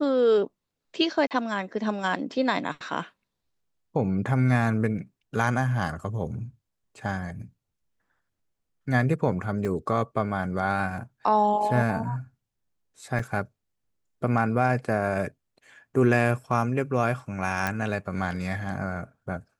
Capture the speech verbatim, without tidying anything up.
คือพี่เคยทำงานคือทำงานที่ไหนนะคะผมทำงานเป็นร้านอาหารครับผมใช่งานที่ผมทำอยู่ก็ประมาณว่าอ๋อใช่ใช่ครับประมาณว่าจะดูแลความเรียบร้อยของร้านอะไรประมาณเนี้ยฮะเออแบบ